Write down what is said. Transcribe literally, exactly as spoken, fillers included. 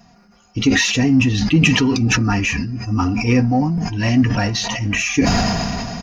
It exchanges digital information among airborne, land-based and ship.